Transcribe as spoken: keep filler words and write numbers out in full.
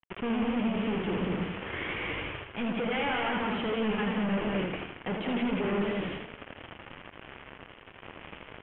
And today I'd like to show you how to make a two-two drills